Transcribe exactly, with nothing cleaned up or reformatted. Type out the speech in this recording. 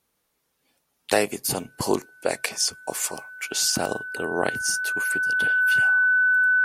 Davidson pulled back his offer to sell the rights to Philadelphia.